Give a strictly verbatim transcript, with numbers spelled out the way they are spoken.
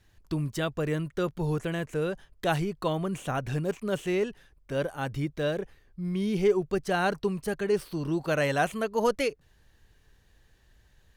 तुमच्यापर्यंत पोहोचण्याचं काही कॉमन साधनच नसेल तर आधी तर मी हे उपचार तुमच्याकडे सुरू करायलाच नको होते.